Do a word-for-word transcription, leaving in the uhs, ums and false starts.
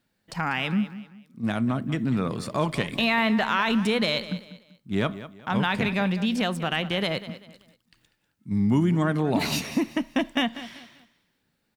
time. No, I'm not getting into those. Okay. And I did it. Yep. I'm okay. not going to go into details, but I did it. Moving right along.